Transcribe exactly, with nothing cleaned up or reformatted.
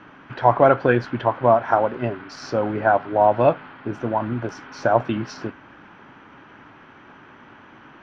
we talk about a place, we talk about how it ends. So we have lava is the one that's southeast.